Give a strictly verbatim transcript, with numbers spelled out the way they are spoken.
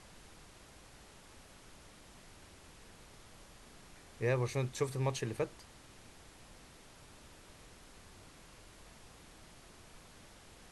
يا برشلونه، انت شفت الماتش اللي فات؟